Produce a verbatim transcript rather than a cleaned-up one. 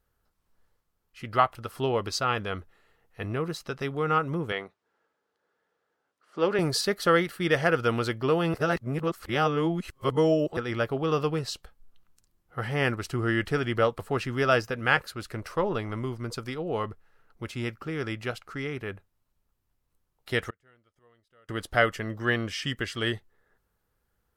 She dropped to the floor beside them, and noticed that they were not moving. Floating six or eight feet ahead of them was a glowing like a will-o'-the-wisp. Her hand was to her utility belt before she realized that Max was controlling the movements of the orb, which he had clearly just created. Kit returned the throwing star to its pouch and grinned sheepishly.